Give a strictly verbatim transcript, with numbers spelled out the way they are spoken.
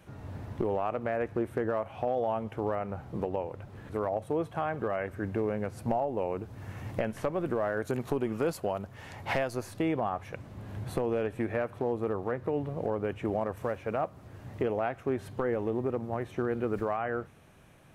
It will automatically figure out how long to run the load. There also is time dry if you're doing a small load, and some of the dryers, including this one, has a steam option, so that if you have clothes that are wrinkled or that you want to freshen up, it'll actually spray a little bit of moisture into the dryer.